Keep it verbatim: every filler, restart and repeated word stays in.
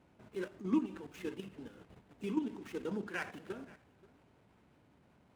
era l'única opció digna i l'única opció democràtica